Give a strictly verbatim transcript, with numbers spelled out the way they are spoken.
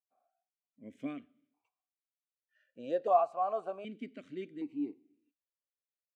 غفار۔ یہ تو آسمان و زمین کی تخلیق دیکھیے،